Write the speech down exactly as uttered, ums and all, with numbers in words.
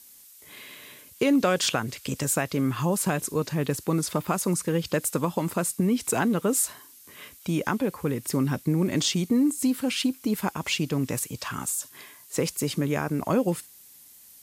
In Deutschland geht es seit dem Haushaltsurteil des Bundesverfassungsgerichts letzte Woche um fast nichts anderes. Die Ampelkoalition hat nun entschieden, sie verschiebt die Verabschiedung des Etats. sechzig Milliarden Euro